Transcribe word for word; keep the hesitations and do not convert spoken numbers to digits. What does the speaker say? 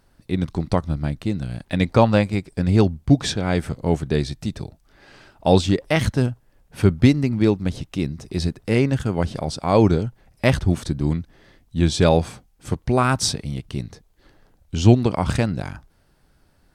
in het contact met mijn kinderen. En ik kan denk ik een heel boek schrijven over deze titel. Als je echte verbinding wilt met je kind, is het enige wat je als ouder echt hoeft te doen, jezelf verplaatsen in je kind. Zonder agenda.